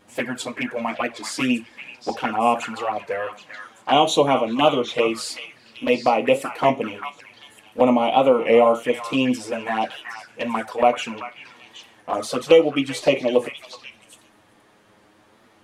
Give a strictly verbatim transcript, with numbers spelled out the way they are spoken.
figured some people might like to see what kind of options are out there. I also have another case made by a different company. One of my other A R fifteens is in that, in my collection. Uh, so today we'll be just taking a look at